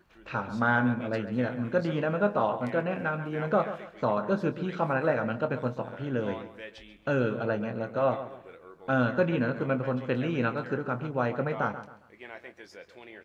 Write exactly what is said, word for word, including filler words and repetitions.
ถามมันอะไรอย่างนี้แหละมันก็ดีนะมันก็ตอบมันก็แนะนำดีมันก็สอนก็คือพี่เข้ามาแรกๆมันก็เป็นคนสอนพี่เลยเอออะไรเงี้ยแล้วก็เออก็ดีนะก็คือมันเป็นคนเฟรนลี่เนาะก็คือด้วยความที่วัยก็ไม่ต่าง